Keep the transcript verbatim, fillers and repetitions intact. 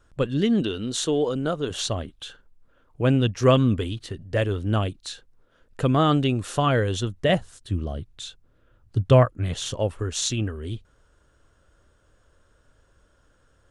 But Linden saw another sight, when the drum beat at dead of night, commanding fires of death to light the darkness of her scenery.